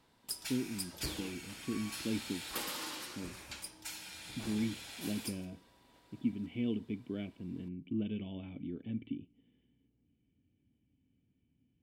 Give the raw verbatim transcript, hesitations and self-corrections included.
certain state, a certain place of, of grief, like a like you've inhaled a big breath and, and let it all out. You're empty.